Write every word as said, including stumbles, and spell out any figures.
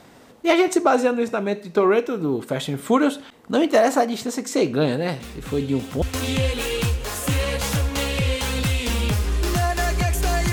E a gente se baseando no ensinamento de Toretto do Fast and Furious, não interessa a distância que você ganha, né? Se foi de um ponto.